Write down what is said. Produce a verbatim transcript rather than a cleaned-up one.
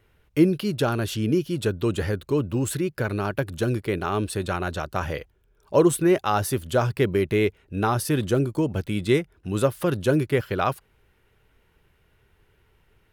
ان کی جانشینی کی جدوجہد کو دوسری کرناٹک جنگ کے نام سے جانا جاتا ہے اور اس نے آصف جاہ کے بیٹے ناصر جنگ کو بھتیجے مظفر جنگ کے خلاف